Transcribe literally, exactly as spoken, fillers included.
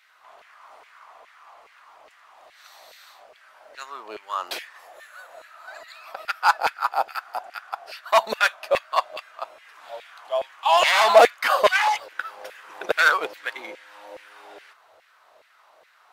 Covered with one. Oh my god! Oh, oh, oh my god! That was me.